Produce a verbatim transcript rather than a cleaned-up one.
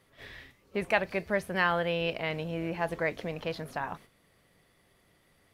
He's got a good personality and he has a great communication style.